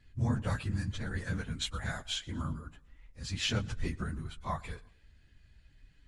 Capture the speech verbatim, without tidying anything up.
More documentary evidence, perhaps, he murmured, as he shoved the paper into his pocket.